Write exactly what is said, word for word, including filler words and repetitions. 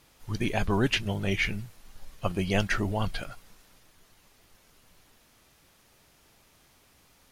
were the Aboriginal nation of the Yantruwanta.